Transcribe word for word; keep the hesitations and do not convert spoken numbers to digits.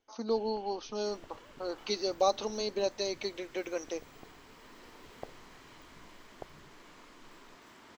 काफी लोग उसमें बाथरूम में ही रहते हैं एक एक डेढ़ डेढ़ घंटे।